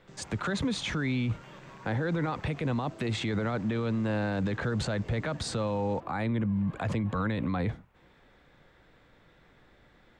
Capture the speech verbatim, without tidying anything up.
The Christmas tree, I heard they're not picking them up this year. They're not doing the, the curbside pickup, so I'm going to, I think, burn it in my...